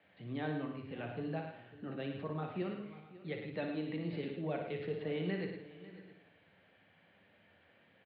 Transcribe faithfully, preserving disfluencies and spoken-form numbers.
señal, nos dice la celda, nos da información, y aquí también tenéis el U A R T F C N de